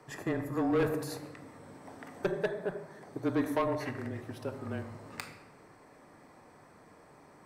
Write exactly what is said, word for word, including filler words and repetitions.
Just came for the lift. With the big funnel so you can make your stuff in there.